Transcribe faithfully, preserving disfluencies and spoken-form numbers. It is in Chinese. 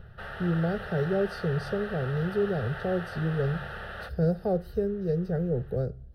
与马凯邀请香港民主党召集人陈浩天演讲有关。